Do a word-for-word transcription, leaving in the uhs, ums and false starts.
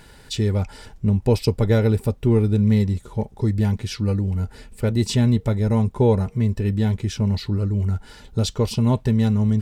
Diceva: non posso pagare le fatture del medico coi bianchi sulla luna, fra dieci anni pagherò ancora mentre i bianchi sono sulla luna. La scorsa notte mi hanno aumentato